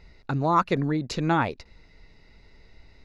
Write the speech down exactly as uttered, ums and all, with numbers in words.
Unlock and read tonight.